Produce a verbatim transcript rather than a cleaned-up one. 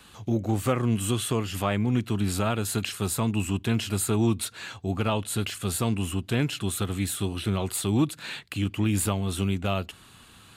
O Governo dos Açores vai monitorizar a satisfação dos utentes da saúde. O grau de satisfação dos utentes do Serviço Regional de Saúde que utilizam as unidades